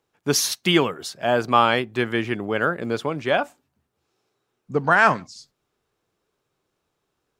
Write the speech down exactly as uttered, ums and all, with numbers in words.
the Steelers as my division winner in this one. Jeff? The Browns.